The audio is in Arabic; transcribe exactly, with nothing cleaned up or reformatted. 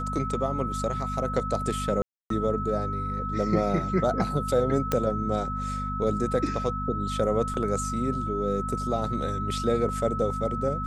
كنت بعمل بصراحة حركة بتاعت الشراويل دي برضو، يعني لما بقى فاهم انت لما والدتك تحط الشرابات في الغسيل وتطلع م- مش لاقي غير فردة وفردة،